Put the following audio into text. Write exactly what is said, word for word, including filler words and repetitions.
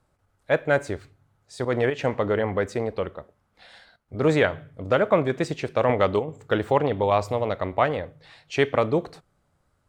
Это натив. Сегодня вечером поговорим об ай ти не только. Друзья, в далеком две тысячи втором году в Калифорнии была основана компания, чей продукт